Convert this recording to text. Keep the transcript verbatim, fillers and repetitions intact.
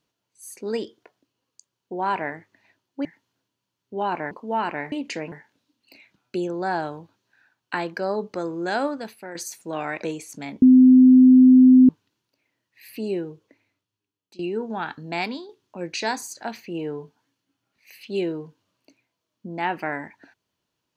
sleep, water, we water, water, we drink, below, I go below the first floor basement. Few, do you want many or just a few? Few, never.